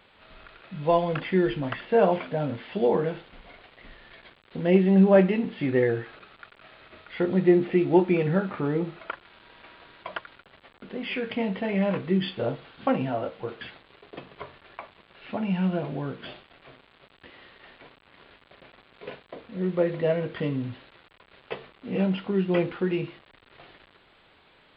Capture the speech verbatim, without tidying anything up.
volunteers myself down in Florida. It's amazing who I didn't see there. Certainly didn't see Whoopi and her crew. But they sure can tell you how to do stuff. Funny how that works. Funny how that works. Everybody's got an opinion. Yeah, Screw's going pretty